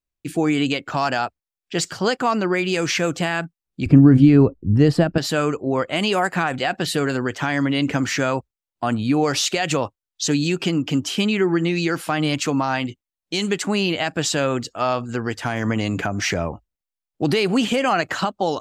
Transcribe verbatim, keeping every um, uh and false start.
for you to get caught up. Just click on the radio show tab. You can review this episode or any archived episode of the Retirement Income Show on your schedule so you can continue to renew your financial mind in between episodes of the Retirement Income Show. Well, Dave, we hit on a couple